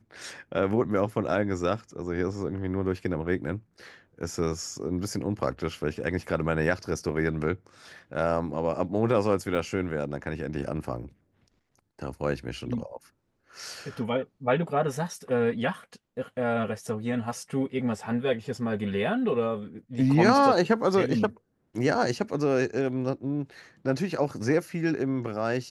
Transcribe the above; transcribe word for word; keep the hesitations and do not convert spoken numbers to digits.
Äh, wurde mir auch von allen gesagt. Also hier ist es irgendwie nur durchgehend am Regnen. Es ist ein bisschen unpraktisch, weil ich eigentlich gerade meine Yacht restaurieren will. Ähm, aber ab Montag soll es wieder schön werden, dann kann ich endlich anfangen. Da freue ich mich schon drauf. Du, weil, weil du gerade sagst, äh, Yacht äh, restaurieren, hast du irgendwas Handwerkliches mal gelernt oder wie kommt Ja, das ich habe also, ich hin? habe, ja, ich habe also ähm, na- n- natürlich auch sehr viel im Bereich